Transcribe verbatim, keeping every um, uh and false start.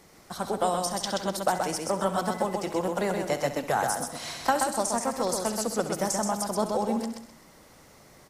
ხალხურ საჩხერტლებს პარტიის პროგრამა და პოლიტიკური პრიორიტეტები გააცნო. თავისუფალ საქართველოს ხელისუფლების დასამარცხებლად ორი